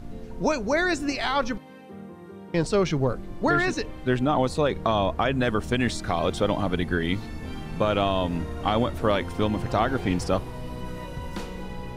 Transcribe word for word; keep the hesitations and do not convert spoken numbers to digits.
What, where is the algebra in social work? Where there's, is it? There's not. What's like, uh, I never finished college, so I don't have a degree. But um, I went for like film and photography and stuff.